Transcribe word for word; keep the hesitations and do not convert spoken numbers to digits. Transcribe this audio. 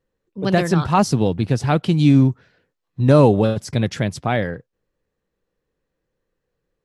When but that's impossible, because how can you know what's going to transpire?